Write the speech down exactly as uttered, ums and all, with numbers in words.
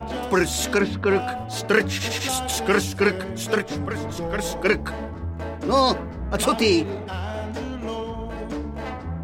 Прыскрык, стрыч, скрыскрык, стрыч, прыскрык. Ну, а что ты?